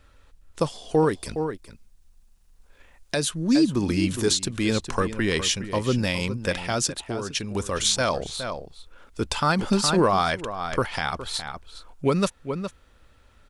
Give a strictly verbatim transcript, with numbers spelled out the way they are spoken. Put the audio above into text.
The Horican. As we As believe we this to be an appropriation, be an appropriation of a name, of a name that has its that origin has with ourselves, ourselves, the time, the has, time arrived, has arrived, perhaps, perhaps when, the, when the